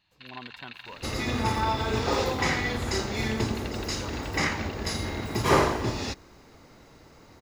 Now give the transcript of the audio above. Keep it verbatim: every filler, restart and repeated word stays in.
one on the tenth foot.